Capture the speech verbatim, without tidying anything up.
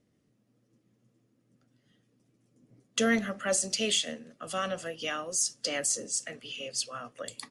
During her presentation, Ivanova yells, dances, and behaves wildly.